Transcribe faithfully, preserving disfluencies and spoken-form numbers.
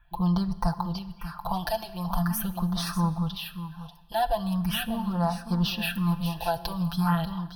kunda ebitakuri konka nibintamisa kubishubura naba nimbishubura ebishushu nibinkwata omu byara